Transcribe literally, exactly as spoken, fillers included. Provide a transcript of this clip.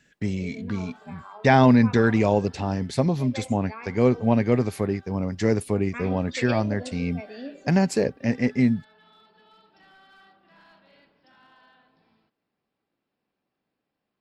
be be down and dirty all the time. Some of them just want to they go want to go to the footy. They want to enjoy the footy. They want to cheer on their team, and that's it. And, and, and